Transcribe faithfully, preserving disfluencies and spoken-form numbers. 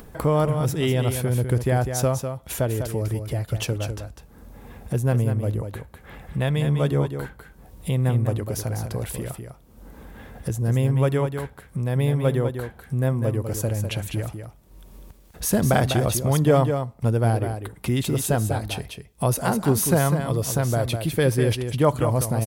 Akkor az éjjel a főnököt játsza, felét fordítják a csövet. Ez nem én vagyok. Nem én vagyok, én nem vagyok a szenátor fia. Ez nem én vagyok, nem én vagyok, nem vagyok a szerencse fia. Sam bácsi azt mondja, na de várjuk, ki is az a Sam bácsi? Az Uncle Sam, az a Sam bácsi kifejezést gyakran használják